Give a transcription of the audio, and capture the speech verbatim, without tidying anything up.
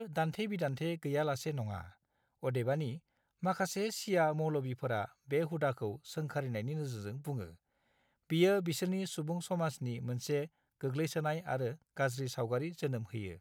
दान्थे-बिदान्थे गैयालासे नङा, अदेबानि, माखासे शिया मौलवीफोरा बे हुदाखौ सोंखारिनायनि नोजोरजों बुङो, बियो बिसोरनि सुबुं समाजनि मोनसे गोग्लैसोनाय आरो गाज्रि सावगारि जोनोम होयो।